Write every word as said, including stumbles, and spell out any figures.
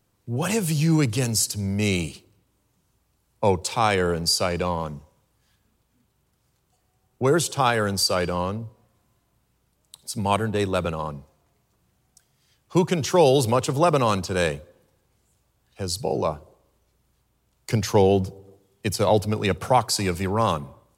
What have you against me, O Tyre and Sidon? Where's Tyre and Sidon? It's modern-day Lebanon. Who controls much of Lebanon today? Hezbollah controlled, it's ultimately a proxy of Iran.